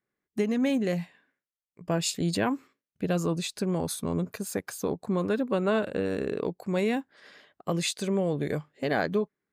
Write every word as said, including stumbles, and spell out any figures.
denemeyle başlayacağım. Biraz alıştırma olsun. Onun kısa kısa okumaları bana e, okumaya alıştırma oluyor. Herhalde o